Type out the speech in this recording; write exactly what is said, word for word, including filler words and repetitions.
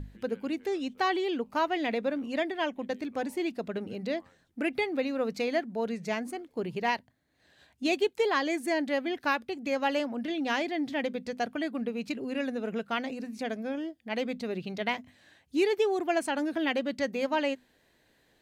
இருப்பது குறித்து இத்தாலியில் லுக்காவில் நடைபெறும் இரண்டு நாள் கூட்டத்தில் பரிசீலிக்கப்படும் என்று பிரிட்டன் வெளியுறவு செயலர் போரிஸ் ஜான்சன் கூறுகிறார். எகிப்தில் அலெக்சாண்ட்ரியாவில் காப்டிக் தேவாலயம் ஒன்றில் ஞாயிறன்று நடைபெற்ற தற்கொலை குண்டுவீச்சில் உயிரிழந்தவர்களுக்கான இறுதிச் சடங்குகள் நடைபெற்று வருகின்றன. இறுதி ஊர்வல சடங்குகள் நடைபெற்ற தேவாலய